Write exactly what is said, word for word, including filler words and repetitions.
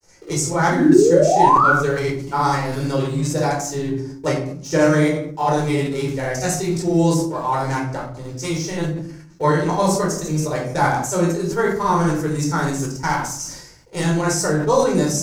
a Swagger description of their A P I, and then they'll use that to like generate automated A P I testing tools or automatic documentation, or you know, all sorts of things like that. So it's, it's very common for these kinds of tasks. And when I started building this,